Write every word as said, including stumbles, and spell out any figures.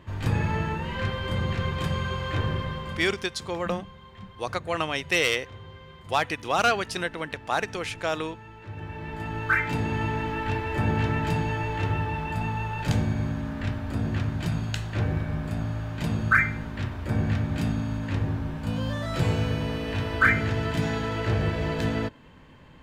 పేరు తెచ్చుకోవడం ఒక కోణం అయితే, వాటి ద్వారా వచ్చినటువంటి పారితోషికాలు,